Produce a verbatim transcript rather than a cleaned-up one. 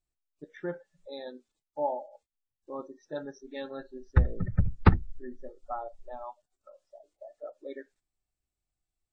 to trip and fall. So let's extend this again. Let's just say three seventy-five now. I'll size back up later.